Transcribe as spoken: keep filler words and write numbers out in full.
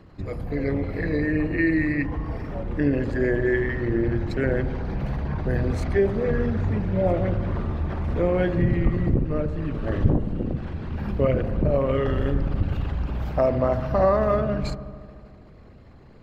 But our, my heart